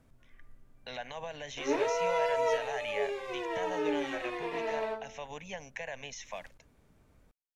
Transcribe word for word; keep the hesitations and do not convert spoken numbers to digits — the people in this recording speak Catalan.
La nova legislació aranzelària, dictada durant la República, afavoria encara més fort.